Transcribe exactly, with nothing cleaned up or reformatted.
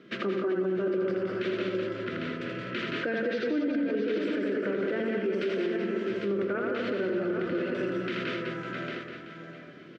Компания «Подросток». Каждый школьник будет искать оправдание для себя, но правда все равно окажется.